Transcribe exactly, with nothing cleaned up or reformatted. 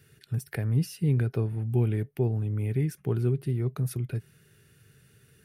Комиссии готова в более полной мере использовать ее консультативные